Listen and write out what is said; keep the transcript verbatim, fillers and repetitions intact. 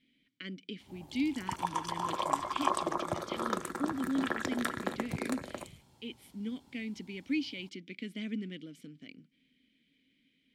And if we do that, and then we're trying to pitch and we're trying to tell them all the wonderful things that we do, it's not going to be appreciated because they're in the middle of something.